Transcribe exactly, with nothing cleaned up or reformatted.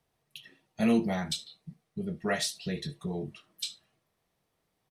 An old man with a breastplate of gold.